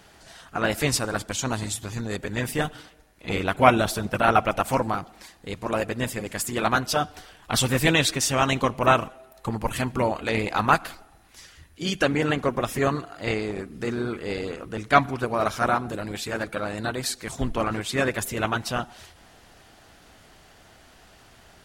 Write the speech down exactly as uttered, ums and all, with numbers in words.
a la defensa de las personas en situación de dependencia, eh, la cual la sustentará la Plataforma eh, por la Dependencia de Castilla-La Mancha, asociaciones que se van a incorporar, como por ejemplo eh, A M A C, y también la incorporación eh, del, eh, del campus de Guadalajara de la Universidad de Alcalá de Henares, que junto a la Universidad de Castilla-La Mancha